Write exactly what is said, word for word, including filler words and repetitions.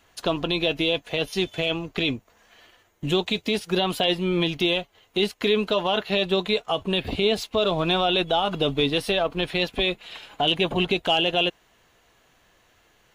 Company कहती है फेसिफेम cream, जो कि तीस ग्राम साइज में मिलती है। इस क्रीम का वर्क है जो कि अपने फेस पर होने वाले दाग धब्बे, जैसे अपने फेस पे हल्के फुल्के काले काले